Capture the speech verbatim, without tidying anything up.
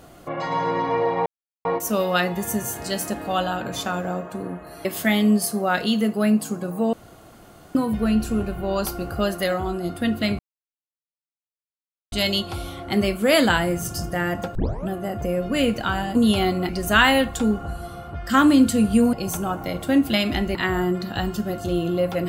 So I, this is just a call out, a shout out to your friends who are either going through divorce or going through divorce because they're on their twin flame journey and they've realized that the partner that they're with and desire to come into you is not their twin flame, and they and ultimately live in